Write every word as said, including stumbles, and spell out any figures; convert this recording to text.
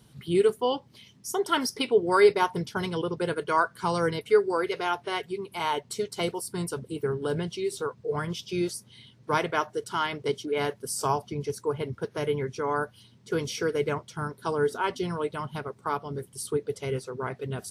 beautiful. Sometimes people worry about them turning a little bit of a dark color, and if you're worried about that, you can add two tablespoons of either lemon juice or orange juice right about the time that you add the salt. You can just go ahead and put that in your jar to ensure they don't turn colors. I generally don't have a problem if the sweet potatoes are ripe enough.